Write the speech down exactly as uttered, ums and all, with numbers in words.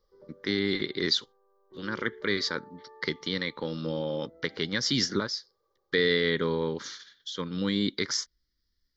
es una represa que tiene como pequeñas islas, pero son muy